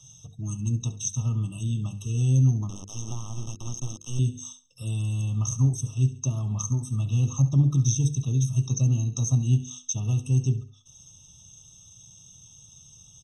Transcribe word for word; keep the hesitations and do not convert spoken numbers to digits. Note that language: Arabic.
وان انت بتشتغل من اي مكان، وما عندك مثلا ايه آه مخنوق في حته او مخنوق في مجال، حتى ممكن تشفت كارير في حته تانية. يعني انت مثلا ايه شغال كاتب